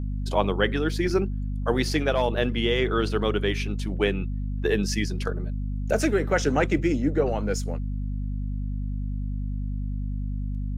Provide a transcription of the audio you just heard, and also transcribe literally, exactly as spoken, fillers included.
on the regular season. Are we seeing that all in N B A, or is there motivation to win the in-season tournament? That's a great question. Mikey B, you go on this one.